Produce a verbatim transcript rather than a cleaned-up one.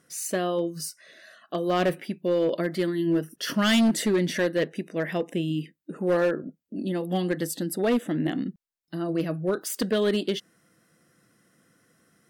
selves. A lot of people are dealing with trying to ensure that people are healthy who are, you know, longer distance away from them. Uh, we have work stability issues.